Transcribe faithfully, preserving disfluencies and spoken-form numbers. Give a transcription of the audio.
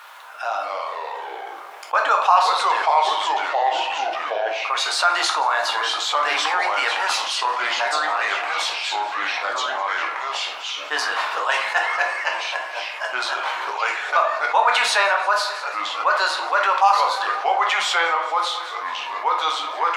Uh, what do apostles do? Of course, the Sunday school answer is they married the epistles. So they married the epistles. Is it really? Is it really? What would you say? What's what does what do apostles do? What would you say? What's what does what?